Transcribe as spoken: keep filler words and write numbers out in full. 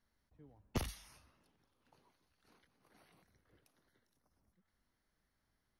two one.